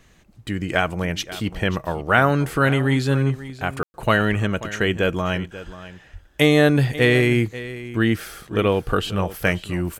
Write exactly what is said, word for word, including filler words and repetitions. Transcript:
Do the Avalanche keep him around for any reason after acquiring him at the trade deadline? And a brief little personal thank you